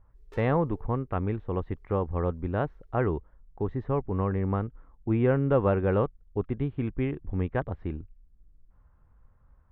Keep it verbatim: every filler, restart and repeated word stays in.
তেওঁ দুখন তামিল চলচ্চিত্ৰ ভৰত বিলাস আৰু কোশিশৰ পুনৰনিৰ্মাণ উয়ৰ্ণধাবাৰ্গালত অতিথি শিল্পীৰ ভূমিকাত আছিল।